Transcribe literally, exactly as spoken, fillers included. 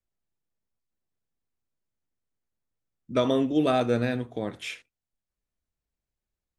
Dá uma angulada, né, no corte.